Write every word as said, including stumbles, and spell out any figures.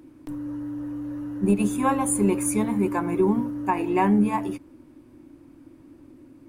Dirigió a las selecciones de Camerún, Tailandia y Jamaica.